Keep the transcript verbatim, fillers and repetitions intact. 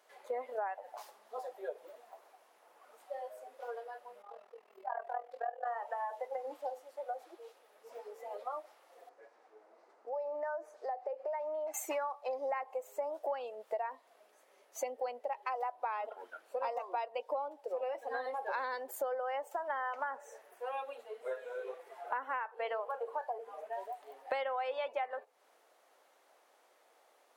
Que es raro. No sentido tiene. Ustedes sin problema con para, para activar la, la tecla inicio, ¿sí solo así? Sí, sin el mouse. Windows, la tecla inicio es la que se encuentra se encuentra a la par a la par de control. Solo esa nada más. Ah, solo esa nada más. Solo Windows. Ajá, pero pero ella ya lo